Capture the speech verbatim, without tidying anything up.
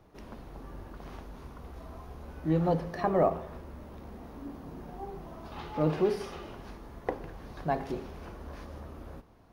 remote camera, Bluetooth connecting.